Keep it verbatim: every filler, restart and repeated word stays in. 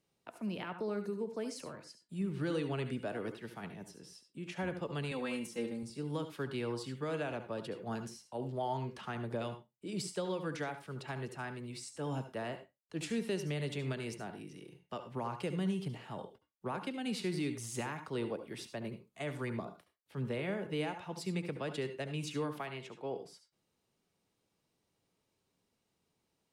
from the Apple or Google Play stores. You really want to be better with your finances. You try to put money away in savings. You look for deals. You wrote out a budget once a long time ago. You still overdraft from time to time and you still have debt. The truth is managing money is not easy, but Rocket Money can help. Rocket Money shows you exactly what you're spending every month. From there, the app helps you make a budget that meets your financial goals.